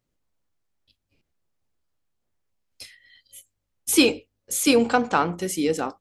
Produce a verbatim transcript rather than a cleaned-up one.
Sì, sì, un cantante, sì, esatto.